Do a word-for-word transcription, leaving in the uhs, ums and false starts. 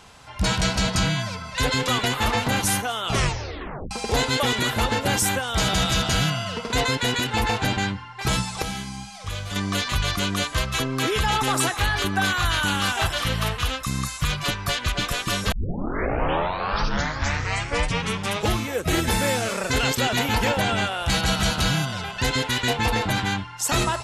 강남스타 오빠 강남스타 y la vamos a cantar. Oye, Dilber, las ladillas.